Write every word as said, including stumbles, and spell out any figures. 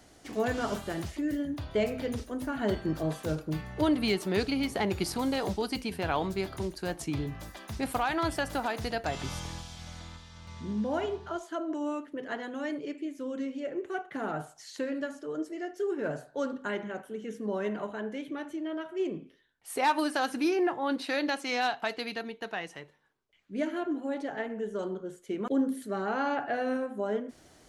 Träume auf dein Fühlen, Denken und Verhalten auswirken. Und wie es möglich ist, eine gesunde und positive Raumwirkung zu erzielen. Wir freuen uns, dass du heute dabei bist. Moin aus Hamburg mit einer neuen Episode hier im Podcast. Schön, dass du uns wieder zuhörst. Und ein herzliches Moin auch an dich, Martina, nach Wien. Servus aus Wien und schön, dass ihr heute wieder mit dabei seid. Wir haben heute ein besonderes Thema. Und zwar äh, wollen